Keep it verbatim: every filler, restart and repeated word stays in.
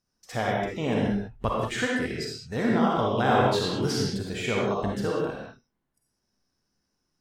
tagged in, but the trick is they're not allowed to listen to the show up until then.